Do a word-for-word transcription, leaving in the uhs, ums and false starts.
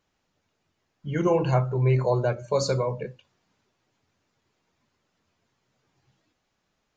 You don't have to make all that fuss about it.